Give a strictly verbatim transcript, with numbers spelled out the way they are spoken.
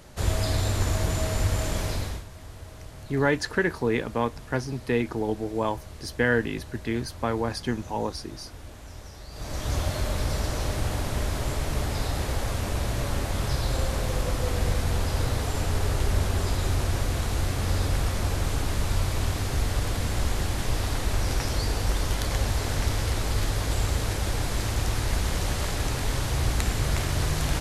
He writes critically about the present-day global wealth disparities produced by Western policies.